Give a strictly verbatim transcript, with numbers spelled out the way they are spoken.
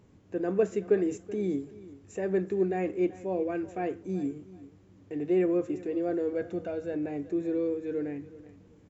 the number sequence is T seven two nine eight four one five E and the date of birth is twenty one November two thousand and nine two zero zero nine